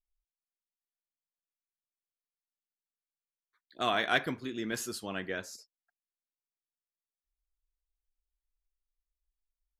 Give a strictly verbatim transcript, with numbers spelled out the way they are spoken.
Oh, I, I completely missed this one, I guess.